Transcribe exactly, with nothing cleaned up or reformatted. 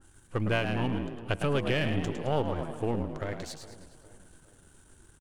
From that moment, I fell again into all my former practices.